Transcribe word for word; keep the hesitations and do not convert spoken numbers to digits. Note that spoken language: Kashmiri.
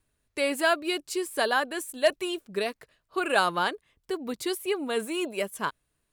تیزابیت چھ سلادس لطیف گرٛکھ ہُرراوان تہٕ بہٕ چھس یہ مزید یژھان۔